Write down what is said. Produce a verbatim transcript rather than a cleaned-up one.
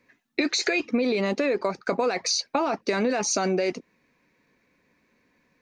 Ükskõik milline töökoht ka poleks, alati on ülesandeid.